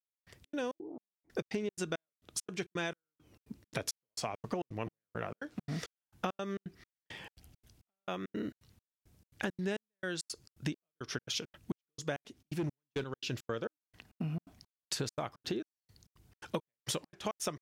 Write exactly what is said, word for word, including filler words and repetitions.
you know, opinions about subject matter that's philosophical in one way or another. Um, um, and then there's the other tradition, which goes back even one generation further mm-hmm. to Socrates. Okay, so I taught some